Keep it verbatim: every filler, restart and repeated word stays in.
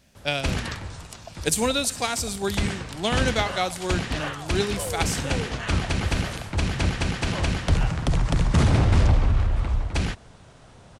Um, it's one of those classes where you learn about God's word in a really fascinating way.